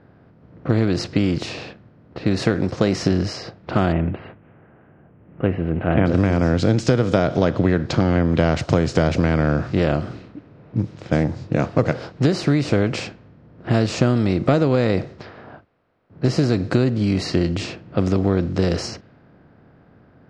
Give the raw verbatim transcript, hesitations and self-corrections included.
prohibit speech to certain places, times, places and times. And manners. Instead of that, like, weird time dash place dash manner yeah. thing. Yeah, okay. This research has shown me, by the way, this is a good usage of the word this.